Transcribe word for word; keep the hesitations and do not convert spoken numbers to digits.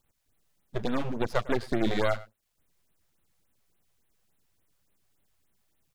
que tenga esa flexibilidad.